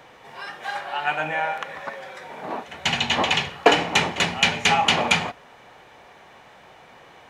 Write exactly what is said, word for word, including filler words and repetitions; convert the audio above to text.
Angkatannya ada siapa?